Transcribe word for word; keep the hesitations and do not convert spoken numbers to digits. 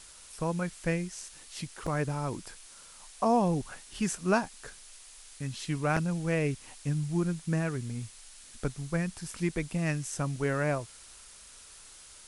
saw my face, she cried out, "Oh, his leg!" And she ran away and wouldn't marry me, but went to sleep again somewhere else.